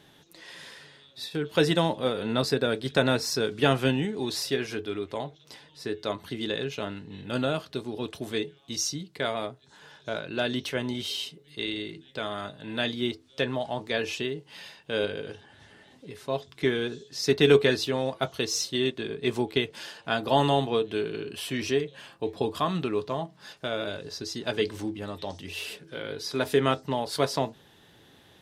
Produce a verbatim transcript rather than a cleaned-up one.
Monsieur le Président euh, Nausėda Gitanas, bienvenue au siège de l'OTAN. C'est un privilège, un honneur de vous retrouver ici, car euh, la Lituanie est un allié tellement engagé euh, et fort que c'était l'occasion appréciée d'évoquer un grand nombre de sujets au programme de l'OTAN, euh, ceci avec vous, bien entendu. Euh, cela fait maintenant soixante